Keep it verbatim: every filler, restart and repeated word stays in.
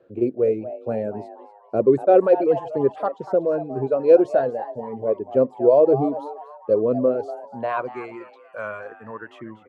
gateway plans. Uh, but we thought it might be interesting to talk to someone who's on the other side of that coin, who had to jump through all the hoops that one must navigate uh, in order to